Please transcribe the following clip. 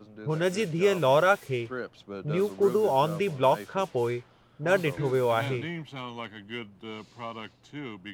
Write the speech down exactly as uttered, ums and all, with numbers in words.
हुन जी धीअ लॉरा खे new Kudu on the block खां पोइ न ॾिठो वियो आहे।